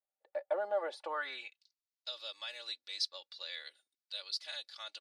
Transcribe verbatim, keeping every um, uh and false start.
I remember a story of a minor league baseball player that was kind of contemplating